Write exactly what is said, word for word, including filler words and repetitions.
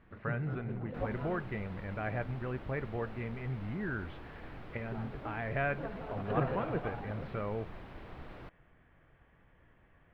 friends, and we played a board game, and I hadn't really played a board game in years, and I had a lot of fun with it, and so